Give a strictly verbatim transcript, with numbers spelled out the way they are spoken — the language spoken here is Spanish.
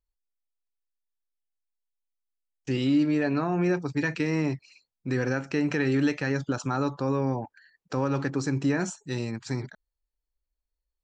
Sí, mira, no, mira, pues mira que de verdad que increíble que hayas plasmado todo, todo lo que tú sentías, eh, pues, en-